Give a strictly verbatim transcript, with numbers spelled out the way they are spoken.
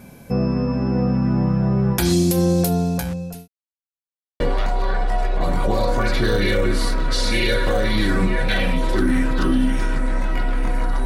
Ontario C F R U ninety-three point three.